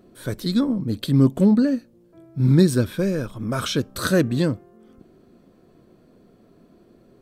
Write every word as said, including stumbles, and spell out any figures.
fatigant, mais qui me comblait. Mes affaires marchaient très bien.